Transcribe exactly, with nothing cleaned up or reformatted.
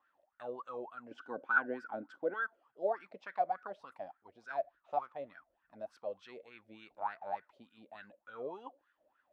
L O underscore Padres on Twitter, or you can check out my personal account, which is at Javipeno, and that's spelled J A V I I P E N O.